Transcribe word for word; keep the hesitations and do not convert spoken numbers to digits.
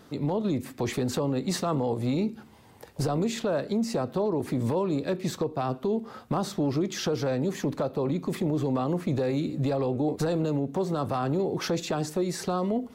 modlitw poświęcony islamowi w zamyśle inicjatorów i w woli episkopatu ma służyć szerzeniu wśród katolików i muzułmanów idei dialogu, wzajemnemu poznawaniu chrześcijaństwa i islamu,